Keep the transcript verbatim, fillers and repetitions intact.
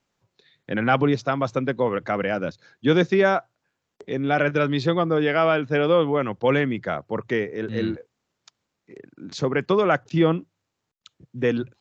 En el Napoli están bastante cabreadas. Yo decía en la retransmisión cuando llegaba el cero dos, bueno, polémica, porque el, mm. el, el, sobre todo la acción del